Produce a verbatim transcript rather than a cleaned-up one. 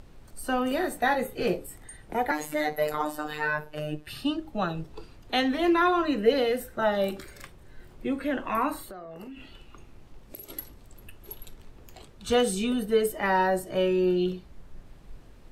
So yes, that is it. Like I said, they also have a pink one. And then not only this, like, you can also just use this as a